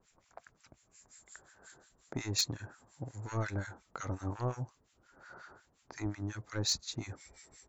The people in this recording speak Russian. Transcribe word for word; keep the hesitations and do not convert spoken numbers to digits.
песня валя карнавал ты меня прости